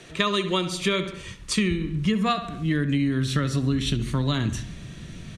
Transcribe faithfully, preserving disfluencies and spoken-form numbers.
Kelly once joked to give up your New Year's resolution for Lent.